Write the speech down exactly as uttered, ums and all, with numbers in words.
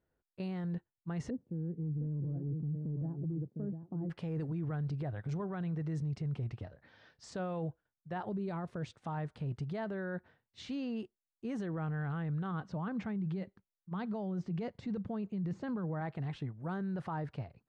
And my sister is available that weekend, so that will be the first five K that we run together, because we're running the Disney ten K together. So that will be our first five K together. She is a runner, I am not, so I'm trying to get, my goal is to get to the point in December where I can actually run the five K.